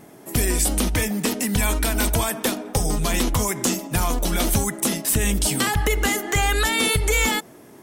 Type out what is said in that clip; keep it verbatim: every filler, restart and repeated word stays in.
Stupende imyaka na kwata. Oh my God, na kula futi. Thank you. Happy birthday.